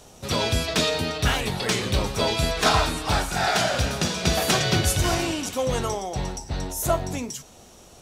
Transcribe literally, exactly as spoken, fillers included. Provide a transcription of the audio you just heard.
I ain't afraid of no ghosts. Ghostbusters! Something strange going on. Something